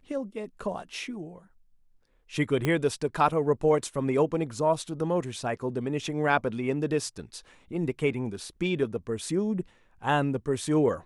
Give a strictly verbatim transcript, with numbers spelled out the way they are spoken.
He'll get caught, sure." She could hear the staccato reports from the open exhaust of the motorcycle diminishing rapidly in the distance, indicating the speed of the pursued and the pursuer.